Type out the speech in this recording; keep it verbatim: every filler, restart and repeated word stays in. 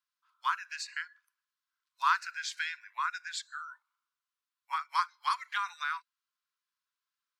Why did this happen? Why to this family? Why to this girl? Why, why, why would God allow